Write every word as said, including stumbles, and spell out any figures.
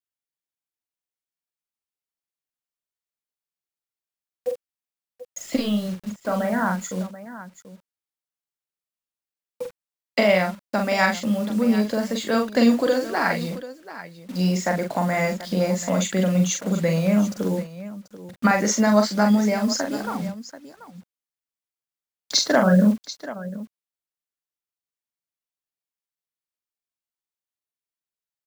Sim, também acho. Também acho. É, também acho muito bonito essas. Eu tenho curiosidade de saber como é que são as pirâmides por dentro. Mas esse negócio da mulher eu não sabia, não. Estranho, estranho.